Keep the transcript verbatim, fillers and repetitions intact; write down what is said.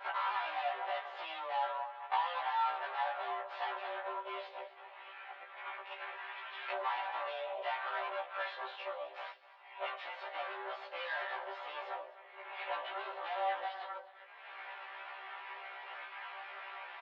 Christmas trees, anticipating the spirit of the season, and prove many of them